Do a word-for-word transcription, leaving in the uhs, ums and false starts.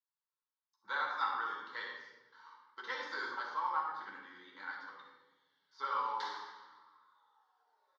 That's not really the case. The case is I saw an opportunity and I took it. So